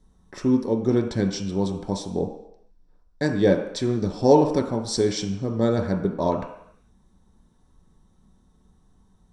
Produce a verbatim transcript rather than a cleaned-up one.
truth or good intentions wasn't possible. And yet, during the whole of the conversation, her manner had been odd.